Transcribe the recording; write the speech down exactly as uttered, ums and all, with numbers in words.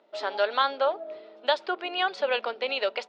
usando el mando, das tu opinión sobre el contenido que